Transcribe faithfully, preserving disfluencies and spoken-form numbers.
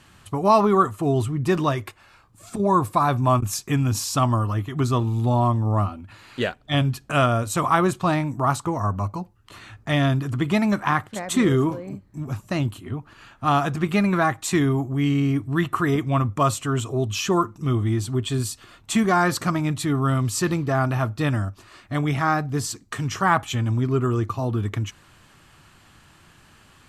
But while we were at Fools, we did like four or five months in the summer. Like it was a long run. Yeah. And uh, so I was playing Roscoe Arbuckle. And at the beginning of Act Fabulously. Two, thank you. Uh, at the beginning of Act Two, we recreate one of Buster's old short movies, which is two guys coming into a room, sitting down to have dinner. And we had this contraption, and we literally called it a contraption.